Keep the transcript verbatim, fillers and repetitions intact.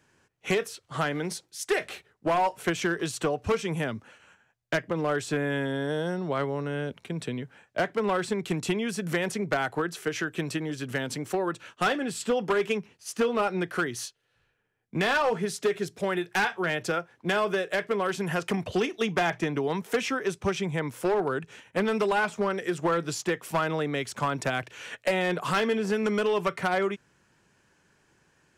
hits Hyman's stick while Fisher is still pushing him. Ekman Larsson, why won't it continue? Ekman Larsson continues advancing backwards. Fisher continues advancing forwards. Hyman is still breaking, still not in the crease. Now his stick is pointed at Raanta. Now that Ekman Larsson has completely backed into him, Fisher is pushing him forward. And then the last one is where the stick finally makes contact. And Hyman is in the middle of a Coyote.